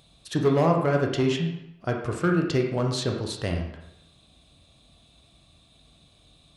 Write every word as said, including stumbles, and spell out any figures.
To the law of gravitation, I prefer to take one simple stand.